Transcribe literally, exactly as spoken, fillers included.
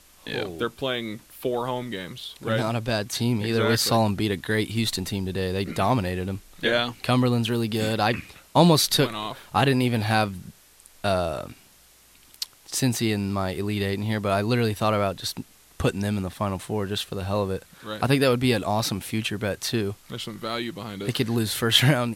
Yeah, oh. They're playing four home games. Right? They're not a bad team either. Exactly. We saw them beat a great Houston team today. They dominated them. Yeah. Cumberland's really good. I almost took – I didn't even have uh, Cincy in my Elite Eight in here, but I literally thought about just putting them in the Final Four just for the hell of it. Right. I think that would be an awesome future bet too. There's some value behind it. They could lose first round